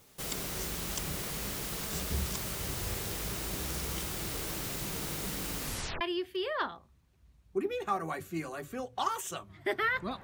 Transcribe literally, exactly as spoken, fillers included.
How do you feel? What do you mean, how do I feel? I feel awesome. Well,